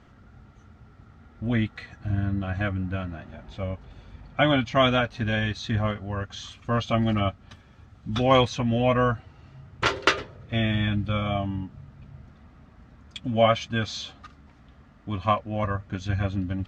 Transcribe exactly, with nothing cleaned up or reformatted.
week, and I haven't done that yet. So I'm going to try that today, see how it works. First I'm going to boil some water and um, wash this with hot water because it hasn't been